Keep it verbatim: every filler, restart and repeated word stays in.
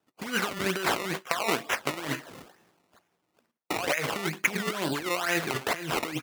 He was under those problems. I think people don't realize intensely